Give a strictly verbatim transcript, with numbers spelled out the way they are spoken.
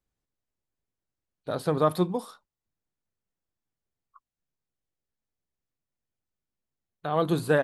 انت اصلا بتعرف تطبخ؟ عملته ازاي؟